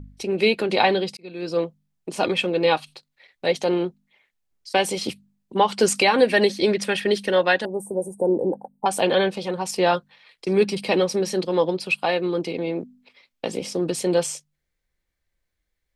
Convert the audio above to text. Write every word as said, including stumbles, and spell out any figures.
richtigen Weg und die eine richtige Lösung. Und das hat mich schon genervt, weil ich dann, ich weiß nicht, ich mochte es gerne, wenn ich irgendwie zum Beispiel nicht genau weiter wusste, dass ich dann in fast allen anderen Fächern hast du ja die Möglichkeit, noch so ein bisschen drumherum zu schreiben und dir irgendwie, weiß ich, so ein bisschen das